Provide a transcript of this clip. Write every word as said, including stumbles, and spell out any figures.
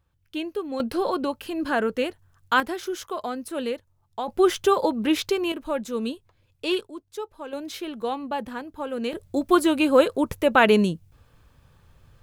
কিন্তু মধ্য ও দক্ষিণ ভারতের আধা শুষ্ক অঞ্চলের অপুষ্ট ও বৃষ্টিনির্ভর জমি এই উচ্চ ফলনশীল গম বা ধান ফলনের উপযোগী হয়ে উঠতে পারেনি।